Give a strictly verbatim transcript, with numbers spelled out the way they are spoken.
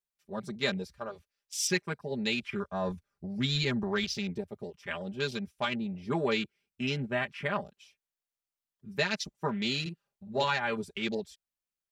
Once again, this kind of cyclical nature of re-embracing difficult challenges and finding joy in that challenge. That's, for me, why I was able to